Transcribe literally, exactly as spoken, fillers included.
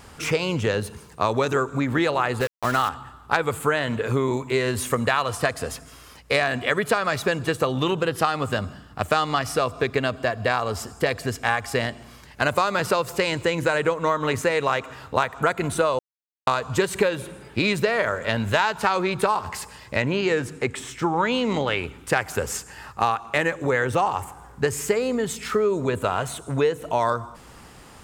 changes uh, whether we realize it or not. I have a friend who is from Dallas, Texas. And every time I spend just a little bit of time with him, I found myself picking up that Dallas, Texas accent. And I found myself saying things that I don't normally say, like, like reckon so, uh, just because he's there. And that's how he talks. And he is extremely Texas. Uh, and it wears off. The same is true with us, with our